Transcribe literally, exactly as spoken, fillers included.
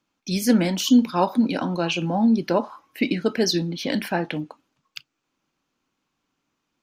Diese Menschen brauchen ihr Engagement jedoch für ihre persönliche Entfaltung.